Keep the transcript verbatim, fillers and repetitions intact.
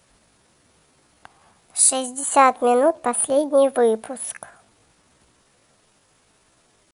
шестьдесят минут последний выпуск.